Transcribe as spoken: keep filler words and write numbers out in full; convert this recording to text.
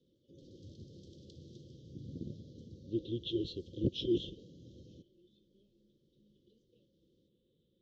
Выключайся, включусь.